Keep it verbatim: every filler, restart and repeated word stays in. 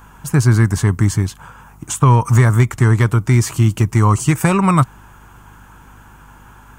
στη συζήτηση επίσης στο διαδίκτυο για το τι ισχύει και τι όχι. Θέλουμε να